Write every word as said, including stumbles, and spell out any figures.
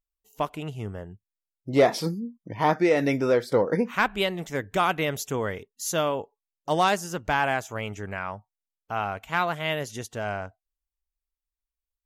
fucking human. Yes. Happy ending to their story. Happy ending to their goddamn story. So, Eliza's a badass ranger now. Uh, Callahan is just a